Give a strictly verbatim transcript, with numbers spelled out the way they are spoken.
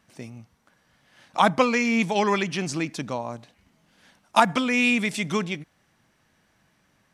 thing. I believe all religions lead to God. I believe if you're good, you're